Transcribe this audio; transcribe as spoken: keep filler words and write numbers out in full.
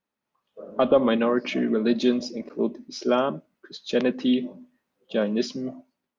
Other minority religions include Islam, Christianity, Jainism.